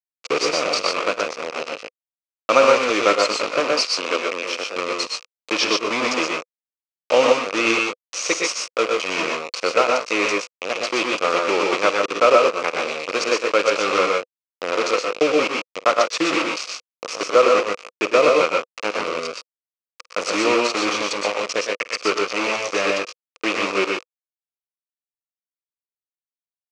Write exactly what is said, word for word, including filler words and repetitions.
Am I going to tell you about some events in your communications digital community on the sixth of June. So that is next week, if I recall. We have the development academy. So this takes place over uh, looks like four weeks, in fact two weeks. That's the development, development academy. And so your solutions and architect expert A Z three hundred